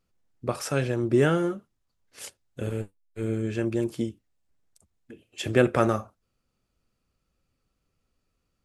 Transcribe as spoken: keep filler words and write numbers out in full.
Barça, j'aime bien. Euh, euh, j'aime bien qui? J'aime bien le Pana.